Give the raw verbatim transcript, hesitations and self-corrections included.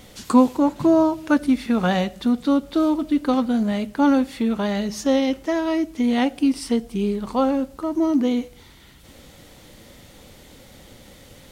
Coco, petit furet, tout autour du cordonnet, quand le furet s'est arrêté, à qui s'est-il recommandé?